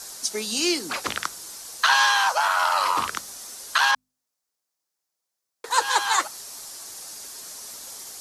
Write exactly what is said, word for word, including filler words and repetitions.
It's for you.